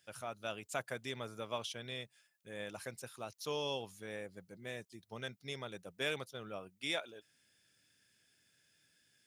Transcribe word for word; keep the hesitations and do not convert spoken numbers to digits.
אחד, והריצה קדימה זה דבר שני, לכן צריך לעצור, ו- ובאמת להתבונן פנימה, לדבר עם עצמנו, להרגיע,